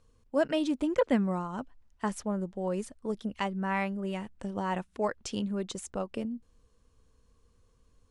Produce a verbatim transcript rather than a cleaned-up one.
"What made you think of them, Rob?" asked one of the boys, looking admiringly at the lad of fourteen who had just spoken.